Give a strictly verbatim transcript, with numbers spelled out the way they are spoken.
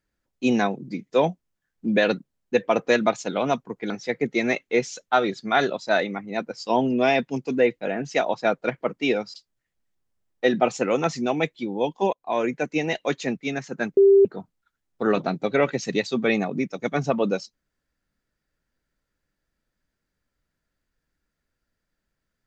inaudito ver de parte del Barcelona, porque la ansia que tiene es abismal. O sea, imagínate, son nueve puntos de diferencia, o sea, tres partidos. El Barcelona, si no me equivoco, ahorita tiene ocho y tiene setenta y cinco. Por lo tanto, creo que sería súper inaudito. ¿Qué pensamos de eso?